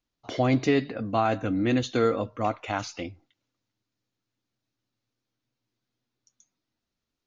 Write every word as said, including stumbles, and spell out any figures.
appointed by the Minister of Broadcasting.